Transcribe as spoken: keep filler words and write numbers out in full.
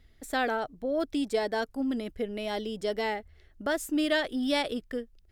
साढ़ा बोह्त ही जैदा घुम्मने फिरने आह्‌ली जगह ऐ बस मेरा इ'यै इक